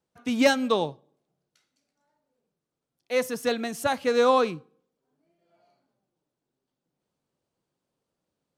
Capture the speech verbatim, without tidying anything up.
martillando. Ese es el mensaje de hoy.